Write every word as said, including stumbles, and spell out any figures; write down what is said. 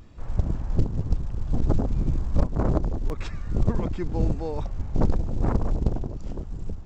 Rocky, Rocky Balboa.